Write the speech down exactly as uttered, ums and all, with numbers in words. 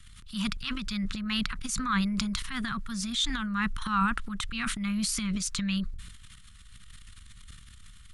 He had evidently made up his mind, and further opposition on my part would be of no service to me.